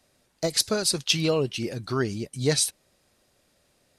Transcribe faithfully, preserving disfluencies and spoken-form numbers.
Experts of geology agree, yes.